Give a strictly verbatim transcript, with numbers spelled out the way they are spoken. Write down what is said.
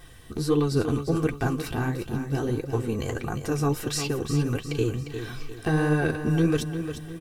zullen ze een onderpand vragen in België of in Nederland. Dat is al verschil nummer één. Uh, nummer